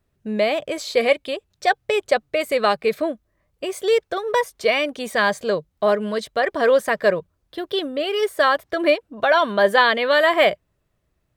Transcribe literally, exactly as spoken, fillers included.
मैं इस शहर के चप्पे चप्पे से वाकिफ़ हूँ, इसलिए तुम बस चैन की सांस लो और मुझ पर भरोसा करो, क्योंकि मेरे साथ तुम्हें बड़ा मज़ा आने वाला है।